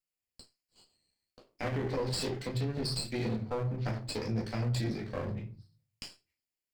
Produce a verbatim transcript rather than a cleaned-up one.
Agriculture continues to be an important factor in the county's economy.